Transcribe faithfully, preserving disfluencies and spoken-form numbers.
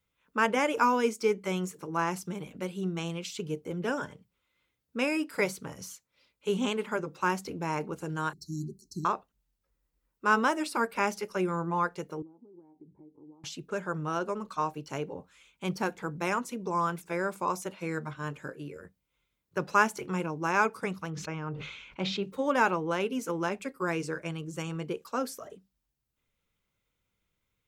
My daddy always did things at the last minute, but he managed to get them done. Merry Christmas. He handed her the plastic bag with a knot tied at the top. My mother sarcastically remarked at the lovely wrapping paper while she put her mug on the coffee table and tucked her bouncy blonde Farrah Fawcett hair behind her ear. The plastic made a loud crinkling sound as she pulled out a lady's electric razor and examined it closely.